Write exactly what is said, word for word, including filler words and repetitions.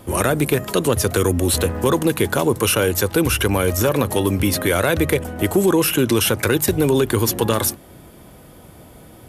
В арабіки та двадцяти робусти. Виробники кави пишаються тим, що мають зерна колумбійської арабіки, яку вирощують лише тридцять невеликих господарств.